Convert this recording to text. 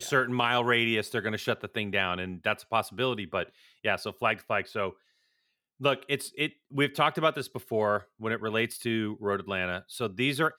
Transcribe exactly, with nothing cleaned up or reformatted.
certain mile radius, they're going to shut the thing down, and that's a possibility. But yeah, so flag to flag. So look, it's it. We've talked about this before when it relates to Road Atlanta. So these are